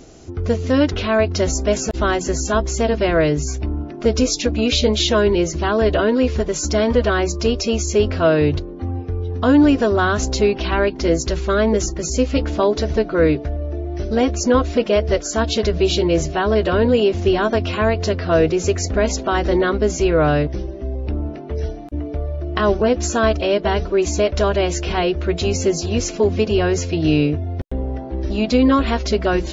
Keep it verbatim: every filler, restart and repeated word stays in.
The third character specifies a subset of errors. The distribution shown is valid only for the standardized D T C code. Only the last two characters define the specific fault of the group. Let's not forget that such a division is valid only if the other character code is expressed by the number zero. Our website airbag reset dot S K produces useful videos for you. You do not have to go